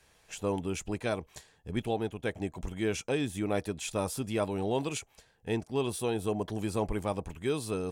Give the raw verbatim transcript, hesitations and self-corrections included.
Questão de explicar. Habitualmente o técnico português ex-United está sediado em Londres. Em declarações a uma televisão privada portuguesa,